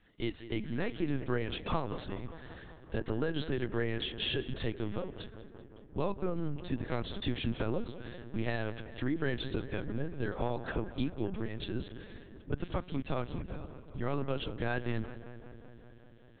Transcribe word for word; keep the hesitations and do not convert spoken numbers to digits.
It's executive branch policy that the legislative branch shouldn't take a vote. Welcome to the Constitution, fellas. We have three branches of government. They're all co-equal branches. What the fuck are you talking about? You're all a bunch of goddamn